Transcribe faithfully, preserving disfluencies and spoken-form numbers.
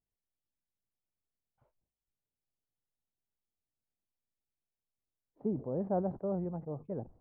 Sí, podés hablar todos los idiomas que vos quieras.